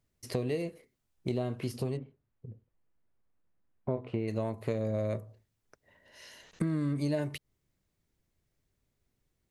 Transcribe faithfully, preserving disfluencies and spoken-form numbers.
Pistolet, il a un pistolet. Ok, donc euh, hmm, il a un